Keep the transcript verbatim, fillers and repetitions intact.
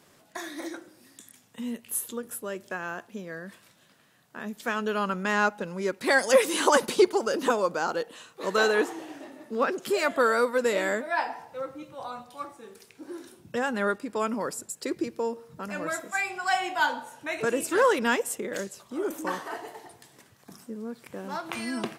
It looks like that here. I found it on a map, and we apparently are the only people that know about it. Although there's one camper over there. Correct. There were people on horses. Yeah, and there were people on horses. Two people on and horses. And we're freeing the ladybugs. Make but it's really nice here. It's beautiful. You look. Uh, Love you. Yeah.